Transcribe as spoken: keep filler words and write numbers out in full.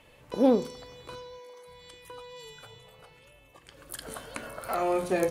Hmm. I want to say